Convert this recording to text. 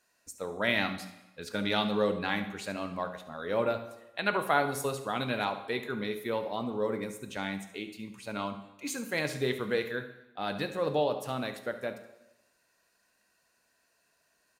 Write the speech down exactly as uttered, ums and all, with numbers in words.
It's the Rams. It's going to be on the road, nine percent owned Marcus Mariota. And number five on this list, rounding it out, Baker Mayfield on the road against the Giants, eighteen percent owned. Decent fantasy day for Baker. Uh, didn't throw the ball a ton. I expect that